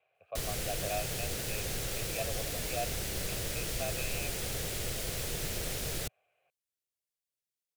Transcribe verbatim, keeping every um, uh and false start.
de forma bilateral de, de diálogo social, en que sale